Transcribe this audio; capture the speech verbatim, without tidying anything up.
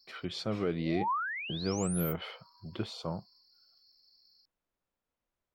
rue Saint-Vallier, zéro neuf, deux cents